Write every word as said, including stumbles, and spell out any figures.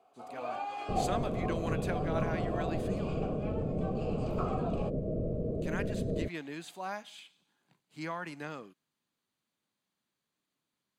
with God. Some of you don't want to tell God how you really feel. Can I just give you a news flash? He already knows.